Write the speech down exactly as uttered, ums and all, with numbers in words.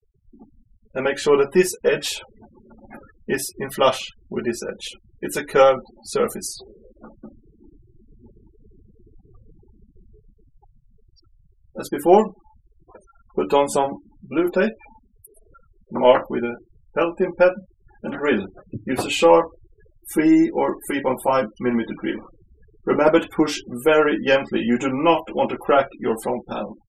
and make sure that this edge is in flush with this edge. It's a curved surface. As before, put on some blue tape, mark with a pelletin pen and drill. Use a sharp three or three point five millimeter drill. Remember to push very gently. You do not want to crack your front panel.